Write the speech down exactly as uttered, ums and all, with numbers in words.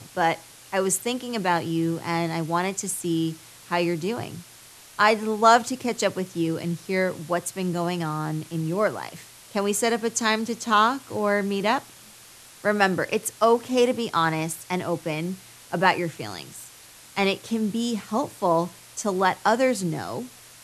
but I was thinking about you and I wanted to see how you're doing. I'd love to catch up with you and hear what's been going on in your life. Can we set up a time to talk or meet up? Remember, it's okay to be honest and open about your feelings, and it can be helpful to let others know